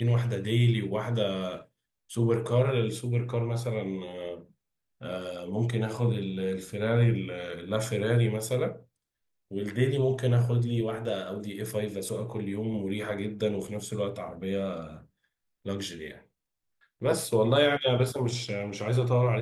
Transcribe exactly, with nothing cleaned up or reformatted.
واحدة ديلي وواحدة سوبر كار. السوبر كار مثلا آه، آه، ممكن اخد ال- الفيراري ال- اللا فيراري مثلا. والديلي ممكن اخد لي واحدة اودي اي خمسة اسوقها كل يوم، مريحة جدا وفي نفس الوقت عربية لاكجري يعني. بس والله يعني، بس مش مش عايز اطول